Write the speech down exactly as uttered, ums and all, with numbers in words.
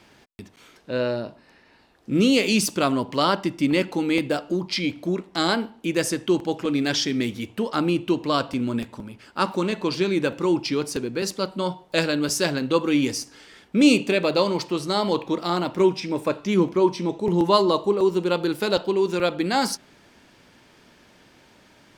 E, nije ispravno platiti nekome da uči Kur'an i da se to pokloni našem mejitu, a mi to platimo nekome. Ako neko želi da prouči od sebe besplatno, ehlen ve sehlen, dobro i jest. Mi treba da ono što znamo od Kur'ana proučimo Fatihu, proučimo Kul huvallah, Kul a'udhu bi rabbil felak, Kul a'udhu bi rabbin nas.